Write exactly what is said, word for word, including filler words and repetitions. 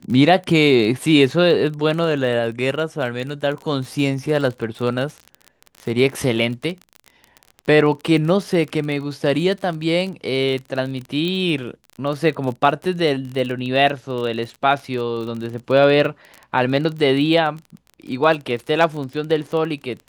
Mira que sí, eso e- es bueno de la de las guerras, o al menos dar conciencia a las personas sería excelente, pero que no sé, que me gustaría también eh, transmitir, no sé, como partes del, del universo, del espacio, donde se pueda ver al menos de día, igual que esté la función del sol y que